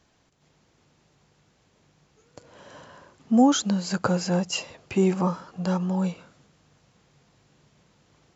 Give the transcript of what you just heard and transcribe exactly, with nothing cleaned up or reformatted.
можно заказать пиво домой